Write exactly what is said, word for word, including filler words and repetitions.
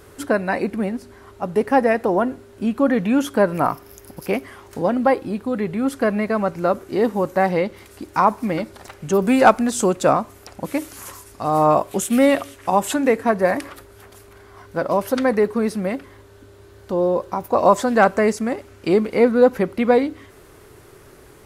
करना, it means अब देखा जाए तो वन ई को रिड्यूस करना, ओके, वन बाई ई को रिड्यूस करने का मतलब ये होता है कि आप में जो भी आपने सोचा, ओके, आ, उसमें ऑप्शन देखा जाए, अगर ऑप्शन में देखूँ इसमें तो आपका ऑप्शन जाता है इसमें ए ए फिफ्टी बाई